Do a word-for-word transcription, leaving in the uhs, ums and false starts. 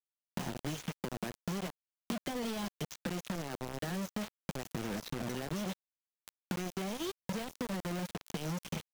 Italia expresa la abundancia y la celebración de la vida. Desde ahí ya se revela su creencia